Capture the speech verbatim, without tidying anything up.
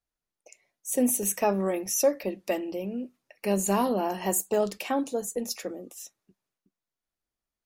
Since discovering circuit bending, Ghazala has built countless instruments.